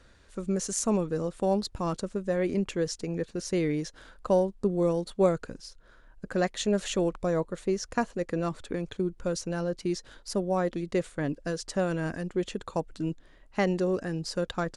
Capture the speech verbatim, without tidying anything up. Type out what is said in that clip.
of Missus Somerville forms part of a very interesting little series called The World's Workers, a collection of short biographies Catholic enough to include personalities so widely different as Turner and Richard Cobden, Handel and Sir Titus